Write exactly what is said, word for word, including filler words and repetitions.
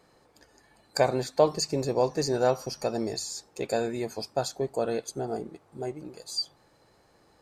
Carnestoltes quinze voltes i Nadal fos cada mes, que cada dia fos Pasqua i Quaresma mai vingués.